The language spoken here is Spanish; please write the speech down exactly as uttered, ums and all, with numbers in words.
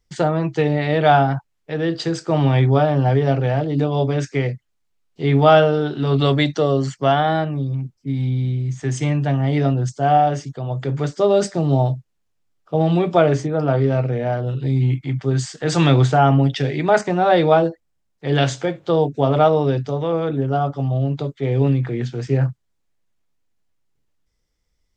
Justamente era, de hecho es como igual en la vida real y luego ves que igual los lobitos van y, y se sientan ahí donde estás y como que pues todo es como, como muy parecido a la vida real y, y pues eso me gustaba mucho y más que nada igual el aspecto cuadrado de todo le daba como un toque único y especial.